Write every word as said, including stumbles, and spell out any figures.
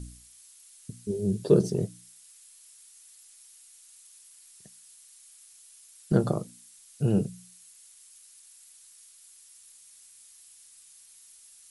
うん、そうですね。なんか、うん。